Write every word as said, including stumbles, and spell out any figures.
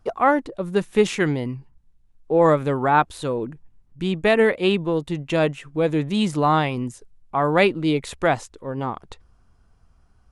The art of the fisherman, or of the rhapsode, be better able to judge whether these lines are rightly expressed or not.